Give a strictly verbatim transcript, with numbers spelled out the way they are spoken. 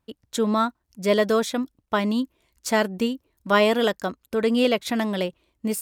ചുമ, ജലദോഷം, പനി, ഛർദ്ദി, വയറിളക്കം തുടങ്ങിയ ലക്ഷണങ്ങളെ നിസ്സാരമായി